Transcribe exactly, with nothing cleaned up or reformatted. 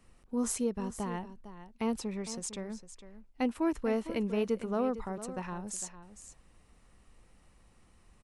"We'll see about we'll that," see about that answered, her, answered sister, her sister, and forthwith, and forthwith invaded the lower parts of the house.